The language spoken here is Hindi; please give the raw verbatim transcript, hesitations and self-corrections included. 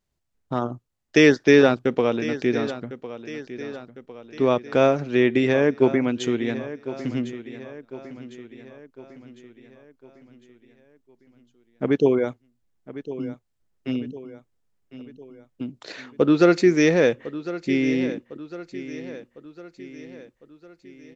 हाँ, तेज तेज आंच पे पका लेना, तेज आंच पे। तो आपका रेडी है गोभी मंचूरियन। अभी तो हो गया। हम्म। हम्म। हम्म। और दूसरा चीज ये है कि